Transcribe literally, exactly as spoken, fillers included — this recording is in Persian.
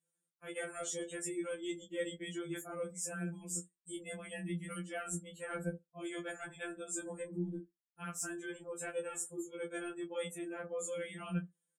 اگر هر شرکت ایرانی دیگری به جای فرادیس البرز این نمایندگی را جذب می‌کرد، آیا به همین اندازه مهم بود؟ رفسنجانی معتقد است حضور برند بایتل در بازار ایران